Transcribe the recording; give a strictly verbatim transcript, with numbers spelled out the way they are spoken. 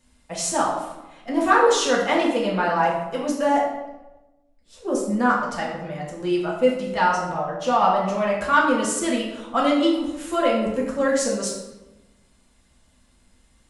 myself. And if I was sure of anything in my life, it was that he was not the type of man to leave a fifty thousand dollars job and join a communist city on an equal footing with the clerks in the